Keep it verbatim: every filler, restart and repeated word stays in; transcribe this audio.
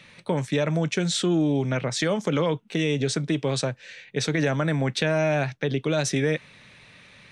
confiar mucho en su narración, fue lo que yo sentí, pues, o sea, eso que llaman en muchas películas así de